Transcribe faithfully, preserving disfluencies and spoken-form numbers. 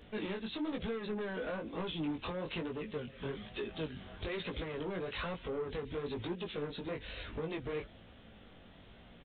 Yeah, there's so many players in there. Um, obviously, you call kind of the, the, the, the players can play anywhere. Like half forward, they play a good defensively. When they break